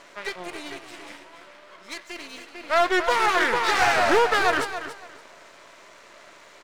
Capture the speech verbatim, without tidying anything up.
Everybody, you better.